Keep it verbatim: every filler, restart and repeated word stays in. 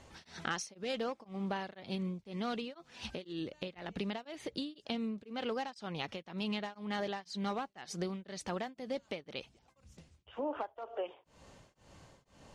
a Severo con un bar en Tenorio. Él era la primera vez. Y en primer lugar a Sonia, que también era una de las novatas de un restaurante de Pedre. Uf, a tope.